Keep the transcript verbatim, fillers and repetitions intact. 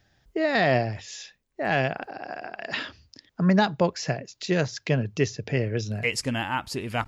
Yes. Yeah. Uh, I mean, that box set's just going to disappear, isn't it? It's going to absolutely evaporate.